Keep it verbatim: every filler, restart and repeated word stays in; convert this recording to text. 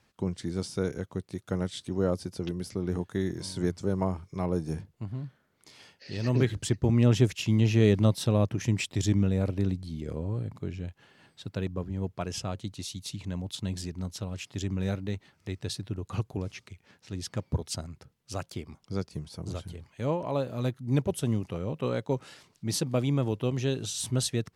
končí zase jako ti kanadští vojáci, co vymysleli hokej s větvema na ledě. Uh-huh. Jenom bych připomněl, že v Číně je jedna celá čtyři miliardy lidí, jo? Jakože se tady bavíme o padesáti tisících nemocných z jedna celá čtyři miliardy. Dejte si tu do kalkulačky z hlediska procent. Zatím. Zatím, samozřejmě. Zatím. Jo, ale, ale nepodceňuju to, jo. To jako, my se bavíme o tom, že jsme svědky